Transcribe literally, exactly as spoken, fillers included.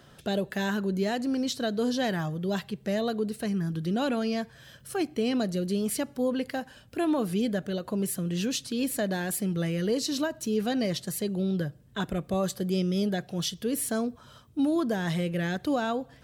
para o cargo de administrador-geral do arquipélago de Fernando de Noronha foi tema de audiência pública promovida pela Comissão de Justiça da Assembleia Legislativa nesta segunda. A proposta de emenda à Constituição muda a regra atual